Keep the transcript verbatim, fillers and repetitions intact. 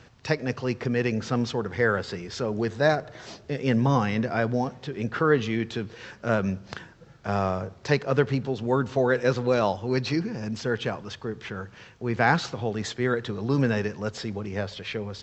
technically committing some sort of heresy. So with that in mind, I want to encourage you to um, uh, take other people's word for it as well, would you? And search out the Scripture. We've asked the Holy Spirit to illuminate it. Let's see what He has to show us.